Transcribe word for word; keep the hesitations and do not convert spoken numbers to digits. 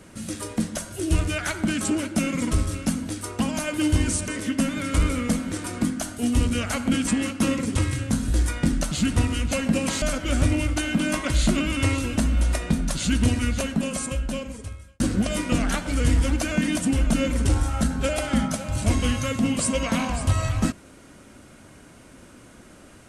وانا عمي تودر قالوا اسمك من وانا عمي تودر جيبولي بيضة شابه نولينا محشور جيبولي بيضة صدر وانا عقلي بدا يتودر اي خلينا البوس سبعة